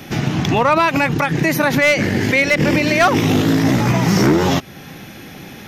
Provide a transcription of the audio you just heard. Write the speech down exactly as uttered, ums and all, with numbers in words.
Mura mag nagpractice ra si Philip Emilio.